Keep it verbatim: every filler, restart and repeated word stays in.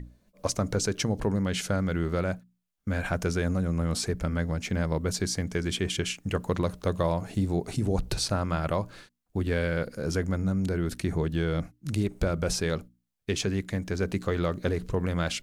Aztán persze egy csomó probléma is felmerül vele, mert hát ez ilyen nagyon-nagyon szépen meg van csinálva a beszédszintézis, és, és gyakorlatilag a hívó, hívott számára, ugye ezekben nem derült ki, hogy géppel beszél, és egyébként ez etikailag elég problémás.